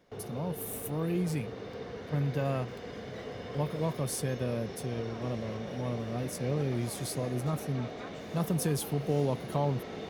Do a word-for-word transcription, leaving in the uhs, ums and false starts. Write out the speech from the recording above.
Oh, freezing. And uh, like like I said uh, to one of my one of my mates earlier, he's just like, there's nothing nothing says football like a cold